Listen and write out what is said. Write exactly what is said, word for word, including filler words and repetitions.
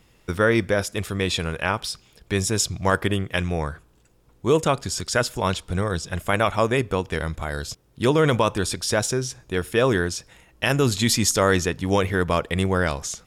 the very best information on apps, business, marketing, and more. We'll talk to successful entrepreneurs and find out how they built their empires. You'll learn about their successes, their failures, and those juicy stories that you won't hear about anywhere else.